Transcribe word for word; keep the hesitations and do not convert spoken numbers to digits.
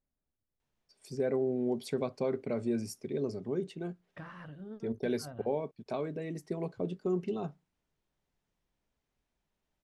Fizeram um observatório para ver as estrelas à noite, né? Tem um Caramba, cara. telescópio e tal, e daí eles têm um local de camping lá.